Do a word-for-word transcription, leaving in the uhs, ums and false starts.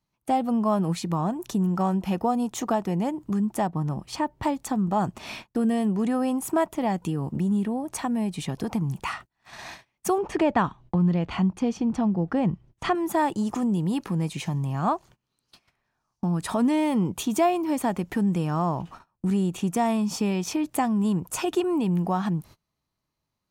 짧은 건 오십 원, 긴 건 백 원이 추가되는 문자번호 샵 팔천 번 또는 무료인 스마트 라디오 미니로 참여해 주셔도 됩니다. 송투게더 오늘의 단체 신청곡은 삼사이구 님이 보내주셨네요. 어, 저는 디자인 회사 대표인데요. 우리 디자인실 실장님, 책임님과 함께